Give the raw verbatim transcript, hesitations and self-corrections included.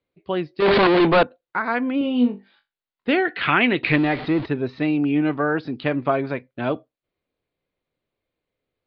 place differently, but I mean, they're kind of connected to the same universe. And Kevin Feige was like, nope.